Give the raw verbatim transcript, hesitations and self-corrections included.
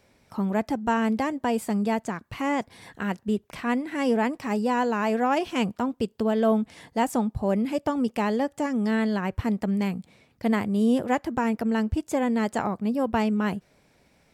ของรัฐบาลด้านใบสั่งยาจากแพทย์อาจบีบคั้นให้ร้านขายยาหลายร้อยแห่งต้องปิดตัวลงและส่งผลให้ต้องมีการเลิกจ้างงานหลายพันตำแหน่งขณะนี้รัฐบาลกำลังพิจารณาจะออกนโยบายใหม่